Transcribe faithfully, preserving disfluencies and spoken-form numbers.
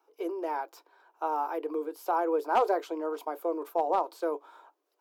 in that, uh, I had to move it sideways, and I was actually nervous my phone would fall out. So